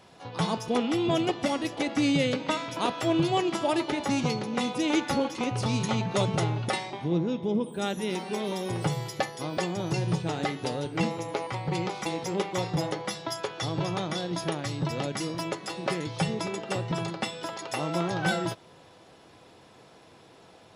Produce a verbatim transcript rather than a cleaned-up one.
আপন মন পরকে দিয়ে আপন মন পরকে দিয়ে নিজেই ঠকেছি কথা বলবো কারে গো আমার সাইদর বেশের কথা আমার সাইদর বেশের কথা আমার